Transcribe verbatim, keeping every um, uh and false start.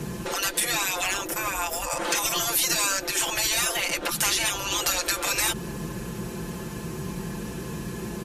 On a pu euh, voilà, un peu euh, avoir l'envie de, de jours meilleurs et, et partager un moment de, de bonheur.